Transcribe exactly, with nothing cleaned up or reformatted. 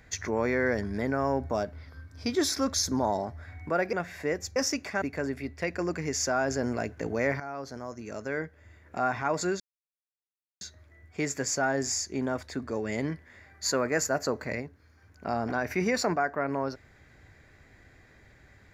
Destroyer and Minnow, but he just looks small. But again, it fits. Yes, it kind of, because if you take a look at his size and like the warehouse and all the other uh, houses, he's the size enough to go in. So I guess that's okay. Uh, now, if you hear some background noise,